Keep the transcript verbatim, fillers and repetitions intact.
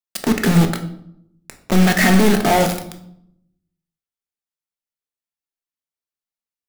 gut genug. Und man kann den auch